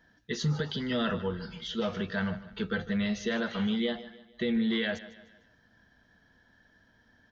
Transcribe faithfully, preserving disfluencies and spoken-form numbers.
Es un pequeño árbol sudafricano que pertenece a la familia Thymelaeaceae.